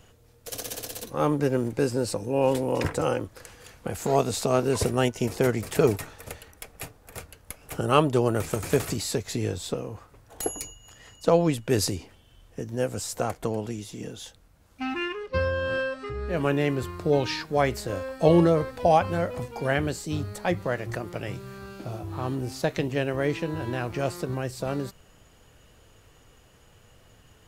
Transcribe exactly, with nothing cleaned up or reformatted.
I've been in business a long, long time. My father started this in nineteen thirty-two. And I'm doing it for fifty-six years, so it's always busy. It never stopped all these years. Yeah, my name is Paul Schweitzer, owner, partner of Gramercy Typewriter Company. Uh, I'm the second generation, and now Justin, my son, is